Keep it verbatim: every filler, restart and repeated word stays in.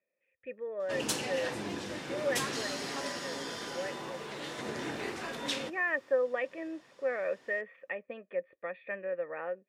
People like to what? Yeah, so lichen sclerosus, I think, gets brushed under the rug